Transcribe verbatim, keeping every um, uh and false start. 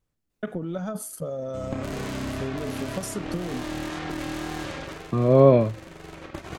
كلها في في في فص التوم. اه